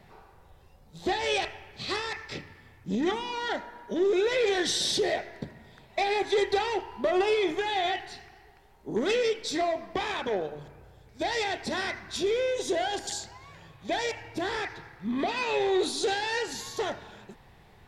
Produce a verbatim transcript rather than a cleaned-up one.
They hack your leadership. And if you don't believe that, read your Bible. They attacked Jesus. They attacked Moses.